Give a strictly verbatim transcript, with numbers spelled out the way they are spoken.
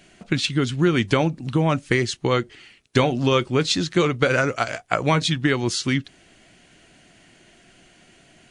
And she goes, really, don't go on Facebook. Don't look. Let's just go to bed. I, I, I want you to be able to sleep.